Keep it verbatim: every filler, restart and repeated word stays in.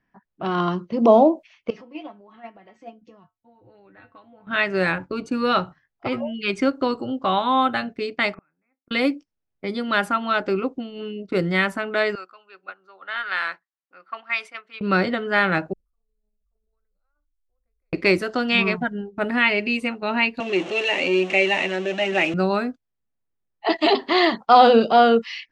Ờ, thứ bốn thì không biết là mùa hai bà đã xem chưa? Ồ, ồ, đã có mùa hai rồi à? Tôi chưa. Cái Ừ. ngày trước tôi cũng có đăng ký tài khoản Netflix. Thế nhưng mà xong là từ lúc chuyển nhà sang đây rồi công việc bận rộn á là không hay xem phim mấy, đâm ra là cũng kể, kể cho tôi nghe cái Ừ. phần phần hai đấy đi xem có hay không để tôi lại cày lại là đợt này rảnh rồi. Ừ. Ừ.